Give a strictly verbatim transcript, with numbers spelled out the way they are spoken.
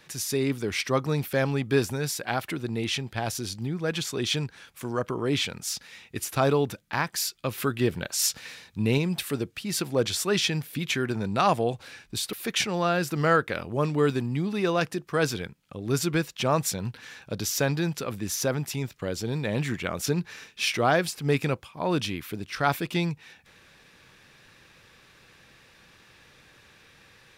to save their struggling family business after the nation passes new legislation for reparations. It's titled Acts of Forgiveness. Named for the piece of legislation featured in the novel, the story fictionalized America, one where the newly elected president, Elizabeth Johnson, a descendant of the seventeenth president, Andrew Johnson, strives to make an apology for the trafficking